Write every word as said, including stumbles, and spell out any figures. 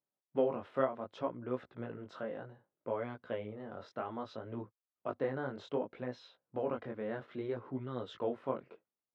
Hvor der før var tom luft mellem træerne, bøjer grene og stammer sig nu og danner en stor plads, hvor der kan være flere hundrede skovfolk.